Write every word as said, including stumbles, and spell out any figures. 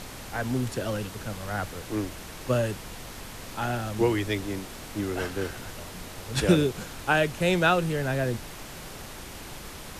I moved to L A to become a rapper. Mm. But um, what were you thinking you were gonna do? I, yeah. I came out here and I got